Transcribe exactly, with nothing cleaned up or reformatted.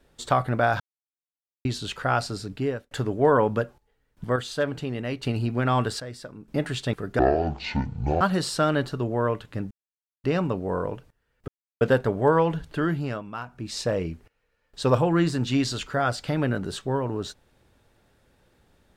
It's talking about Jesus Christ as a gift to the world, but verse seventeen and eighteen, he went on to say something interesting. For God sent not his Son into the world to condemn the world, but that the world through him might be saved. So the whole reason Jesus Christ came into this world was